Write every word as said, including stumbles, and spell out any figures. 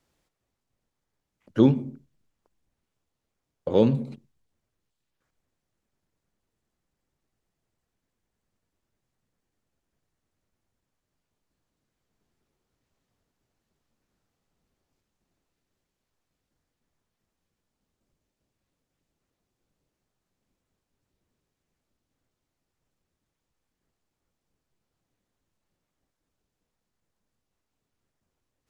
Du? Warum?